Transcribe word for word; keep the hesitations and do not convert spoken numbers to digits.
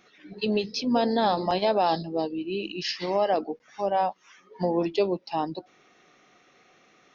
imitimanama y'abantu babiri ishobora gukora mu buryo butandukanye